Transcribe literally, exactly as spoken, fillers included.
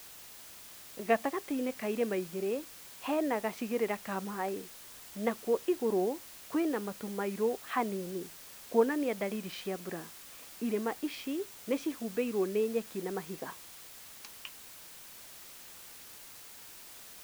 Gatagati-inĩ ka irĩma igĩrĩ hena gacigĩrĩra ka maĩ, nakuo igũrũ kwĩna matu mairũ hanini, kuonania dalili cia mbura. Irĩma ici nĩcihumbĩirwo nĩ nyeki na mahiga.